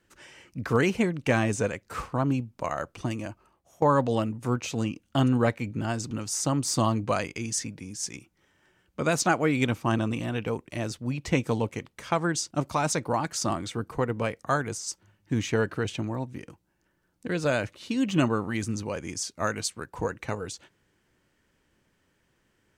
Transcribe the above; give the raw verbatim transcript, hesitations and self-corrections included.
Gray-haired guys at a crummy bar playing a horrible and virtually unrecognizable of some song by A C D C. But that's not what you're going to find on The Antidote as we take a look at covers of classic rock songs recorded by artists who share a Christian worldview. There is a huge number of reasons why these artists record covers.